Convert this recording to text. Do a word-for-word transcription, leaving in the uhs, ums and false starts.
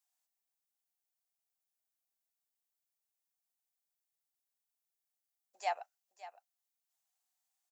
Ya va, ya va.